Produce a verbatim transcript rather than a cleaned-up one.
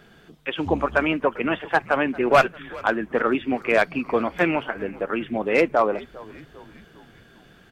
Es un comportamiento que no es exactamente igual al del terrorismo que aquí conocemos, al del terrorismo de ETA o de las